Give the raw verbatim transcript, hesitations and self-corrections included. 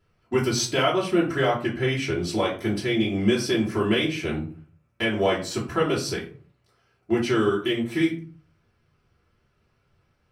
with establishment preoccupations like containing misinformation and white supremacy, which are in key